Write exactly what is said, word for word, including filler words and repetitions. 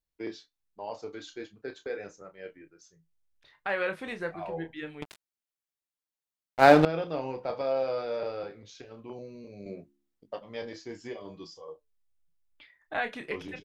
Fez, nossa, eu vejo que fez muita diferença na minha vida, assim. Ah, eu era feliz, é porque eu Au. bebia muito. Ah, eu não era não, eu tava enchendo um. Eu tava me anestesiando só. É que, é que Hoje em dia